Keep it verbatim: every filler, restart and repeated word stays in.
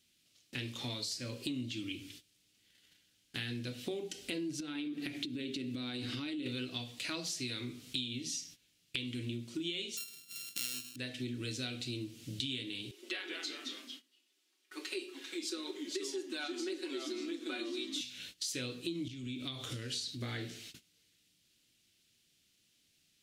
and cause cell injury. And the fourth enzyme activated by high level of calcium is endonuclease, that will result in D N A damage. Okay, so this is the mechanism by which cell injury occurs by